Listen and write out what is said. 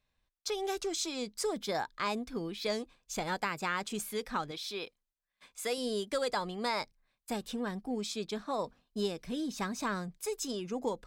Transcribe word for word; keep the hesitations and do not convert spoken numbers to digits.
这应该就是作者安徒生想要大家去思考的事。所以各位岛民们，在听完故事之后，也可以想想自己如果